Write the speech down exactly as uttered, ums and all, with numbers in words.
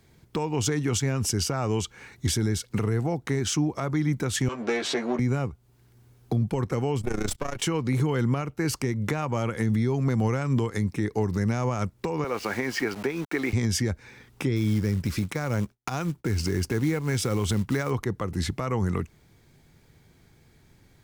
todos ellos sean cesados y se les revoque su habilitación de seguridad. Un portavoz de despacho dijo el martes que Gabbard envió un memorando en que ordenaba a todas las agencias de inteligencia que identificaran antes de este viernes a los empleados que participaron en los